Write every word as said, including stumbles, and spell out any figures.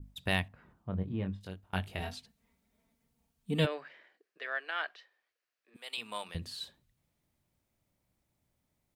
back on the E M Stud podcast. You know, there are not many moments